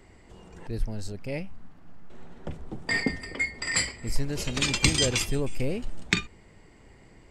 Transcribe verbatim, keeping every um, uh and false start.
This one is okay. Isn't there so many things that are still okay?